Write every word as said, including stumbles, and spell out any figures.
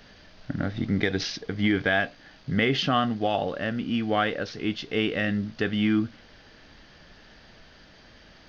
I don't know if you can get a, a view of that. Meyshan Wall, M E Y S H A N W